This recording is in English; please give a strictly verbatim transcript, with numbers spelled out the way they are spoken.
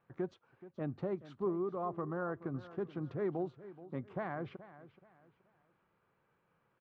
and takes food off Americans' kitchen tables in cash.